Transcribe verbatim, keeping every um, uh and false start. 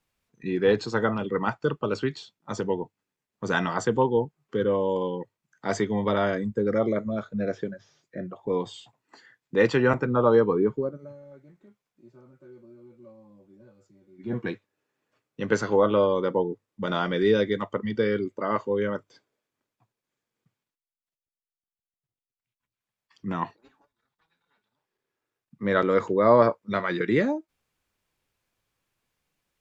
Y de hecho sacaron el remaster para la Switch hace poco. O sea, no hace poco, pero así como para integrar las nuevas generaciones en los juegos. De hecho, yo antes no lo había podido jugar en la GameCube y solamente había podido ver los videos, así el gameplay. Y empecé a jugarlo de a poco. Bueno, a medida que nos permite el trabajo, obviamente. No. Mira, lo he jugado la mayoría.